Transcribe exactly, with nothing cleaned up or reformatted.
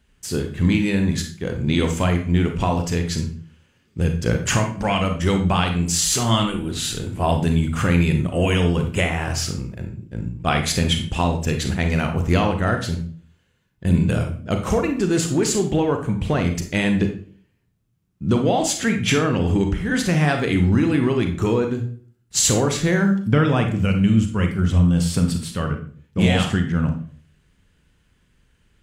He's a comedian. He's a neophyte, new to politics, and that uh, Trump brought up Joe Biden's son, who was involved in Ukrainian oil and gas and, and, and by extension, politics and hanging out with the oligarchs. And, and uh, according to this whistleblower complaint, and the Wall Street Journal, who appears to have a really, really good source here. They're like the newsbreakers on this since it started, the yeah. Wall Street Journal.